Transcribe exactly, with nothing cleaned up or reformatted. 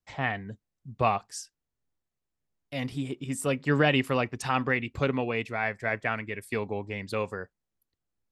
ten Bucks. And he he's like, you're ready for like the Tom Brady, put him away drive, drive down and get a field goal, game's over.